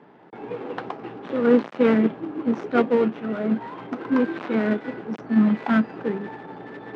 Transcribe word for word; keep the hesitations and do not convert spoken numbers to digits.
Joy shared is double joy. Grief shared is only half grief.